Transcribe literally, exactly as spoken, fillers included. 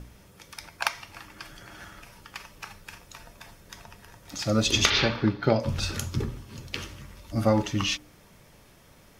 So let's just check we've got voltage